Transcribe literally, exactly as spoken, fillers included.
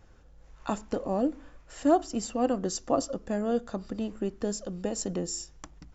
After all Phelps is one of the sports apparel company's greatest ambassadors